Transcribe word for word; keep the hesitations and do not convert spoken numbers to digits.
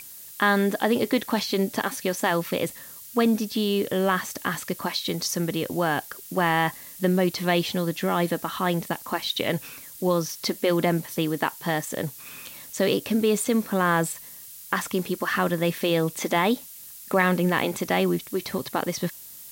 And I think a good question to ask yourself is, when did you last ask a question to somebody at work where the motivation or the driver behind that question was to build empathy with that person? So it can be as simple as asking people how do they feel today, grounding that in today. We've, we've talked about this before.